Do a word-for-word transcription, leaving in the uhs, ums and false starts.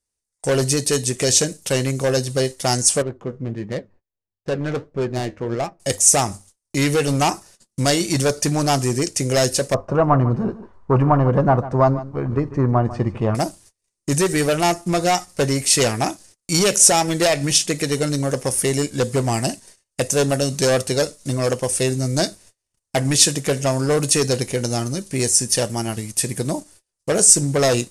Collegiate education training college by transfer റിക്രൂട്ട്മെന്റിന്റെ തെരഞ്ഞെടുപ്പിനായിട്ടുള്ള exam ഈ വരുന്ന May ഇരുപത്തിമൂന്നാം തീയതി തിങ്കളാഴ്ച പത്തര മണി മുതൽ ഒരു മണി വരെ നടത്തുവാൻ വേണ്ടി തീരുമാനിച്ചിരിക്കുകയാണ്. ഇത് വിവരണാത്മക പരീക്ഷയാണ്. ഈ എക്സാമിന്റെ അഡ്മിഷൻ ടിക്കറ്റുകൾ നിങ്ങളുടെ പ്രൊഫൈലിൽ ലഭ്യമാണ്. എത്രയും പെട്ടെന്ന് ഉദ്യോഗാർത്ഥികൾ നിങ്ങളുടെ പ്രൊഫൈലിൽ നിന്ന് admission ticket download ചെയ്തെടുക്കേണ്ടതാണെന്ന് P S C chairman അറിയിച്ചിരിക്കുന്നു. വളരെ സിമ്പിളായി